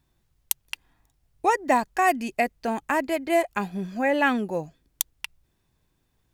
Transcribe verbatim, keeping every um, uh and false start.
Woda kaɖi etɔ̃ aɖe ɖe ahuhɔ̃e la ŋgɔ.